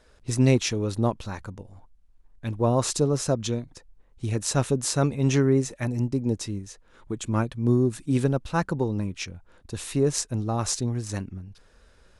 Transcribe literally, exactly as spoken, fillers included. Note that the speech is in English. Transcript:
His nature was not placable, and while still a subject, he had suffered some injuries and indignities which might move even a placable nature to fierce and lasting resentment.